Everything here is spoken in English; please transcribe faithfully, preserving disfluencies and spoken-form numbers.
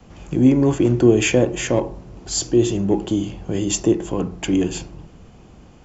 we moved into A shared shop space in Boat Quay where he stayed for three years